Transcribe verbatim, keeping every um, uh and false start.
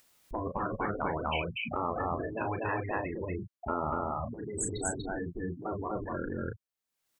our, our, our knowledge, um, um, and that would add that way, um, it's decided to level up our